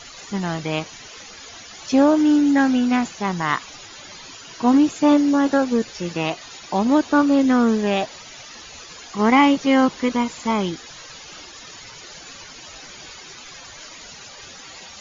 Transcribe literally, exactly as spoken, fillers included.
ますので、町民の皆様、ごみ栓窓口でお求めの上、ご来場ください。